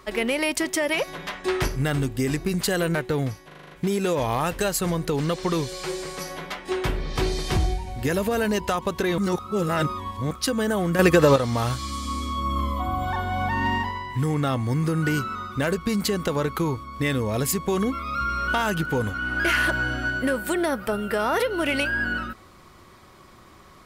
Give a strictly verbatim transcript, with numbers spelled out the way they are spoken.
అగనే లేచొచ్చారే. నన్ను గెలిపించాలన్నటం నీలో ఆకాశమంత ఉన్నప్పుడు గెలవాలనే తాపత్రయం ముఖ్యమైన ఉండాలి కదవరమ్మా. నువ్వు నా ముందుండి నడిపించేంత వరకు నేను అలసిపోను, ఆగిపోను. నువ్వు నా బంగారు మురళి.